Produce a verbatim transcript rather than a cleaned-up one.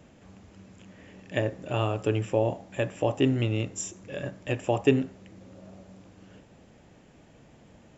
at uh twenty four at fourteen minutes at fourteen